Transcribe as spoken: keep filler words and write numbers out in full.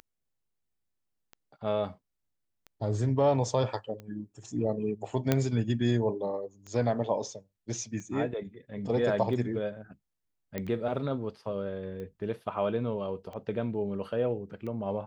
اه. عايزين بقى نصايحك يعني تف- يعني المفروض ننزل نجيب ايه ولا ازاي نعملها اصلا ريسيبيز ايه؟ عادي هتج- هتج- طريقة التحضير هتجيب ايه؟ هتجيب ارنب وتلف حوالينه او تحط جنبه ملوخيه وتاكلهم مع بعض.